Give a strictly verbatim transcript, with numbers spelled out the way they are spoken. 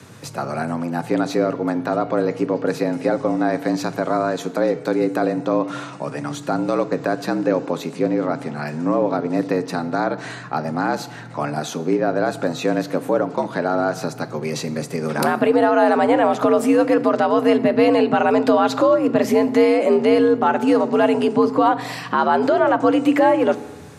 Esta dura nominación ha sido argumentada por el equipo presidencial con una defensa cerrada de su trayectoria y talento o denostando lo que tachan de oposición irracional. El nuevo gabinete echa a andar, además, con la subida de las pensiones que fueron congeladas hasta que hubiese investidura. A primera hora de la mañana hemos conocido que el portavoz del P P en el Parlamento Vasco y presidente del Partido Popular en Guipúzcoa abandona la política y los